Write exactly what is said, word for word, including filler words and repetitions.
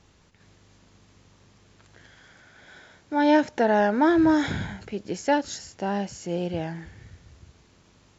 моя вторая мама пятьдесят шестая серия